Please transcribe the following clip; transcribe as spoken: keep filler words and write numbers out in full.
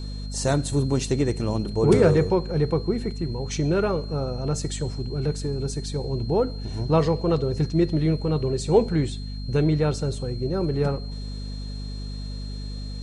ساهمت في الفوتبول نشتكي ذاك الهاندبول. وي à l'époque à l'époque oui effectivement وشينا راه على سيكسيون فوتبول على سيكسيون هاندبول لارجون كنا دوني ثلاثمية مليون كنا دوني سي اون بلوس d'un milliard cinq cents guinéens مليار